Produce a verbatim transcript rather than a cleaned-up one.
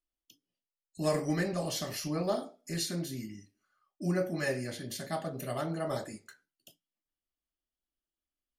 L'argument de la sarsuela és senzill: una comèdia sense cap entrebanc dramàtic.